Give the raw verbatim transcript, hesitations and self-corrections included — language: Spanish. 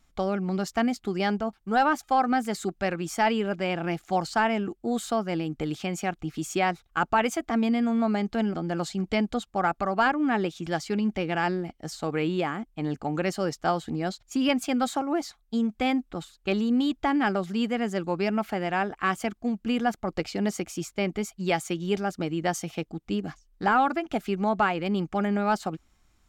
todo el mundo están estudiando nuevas formas de supervisar y de reforzar el uso de la inteligencia artificial. Aparece también en un momento en donde los intentos por aprobar una legislación integral sobre I A en el Congreso de Estados Unidos siguen siendo solo eso, intentos que limitan a los líderes del gobierno federal a hacer cumplir las protecciones existentes y a seguir las medidas ejecutivas. La orden que firmó Biden impone nuevas obligaciones